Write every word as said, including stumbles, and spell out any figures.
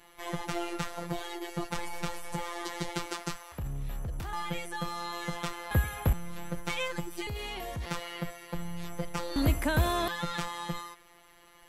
Only come